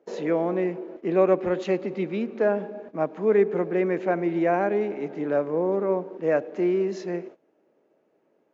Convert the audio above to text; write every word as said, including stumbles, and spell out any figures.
i loro progetti di vita, ma pure i problemi familiari e di lavoro, le attese.